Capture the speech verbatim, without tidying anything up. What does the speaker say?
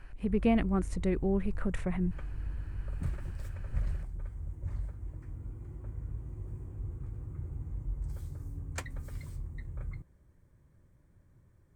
He began at once to do all he could for him.